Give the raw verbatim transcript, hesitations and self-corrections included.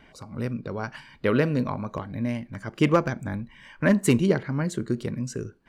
สองเล่มแต่ว่าเดี๋ยวเล่มนึงออกมาก่อนแน่ๆนะครับคิดว่าแบบนั้นเพราะฉะนั้นสิ่งที่อยากทำมากที่สุดคือเขียนหนังสือ